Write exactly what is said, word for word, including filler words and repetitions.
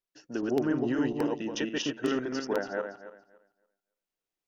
The women knew what the Egyptian pyramids were.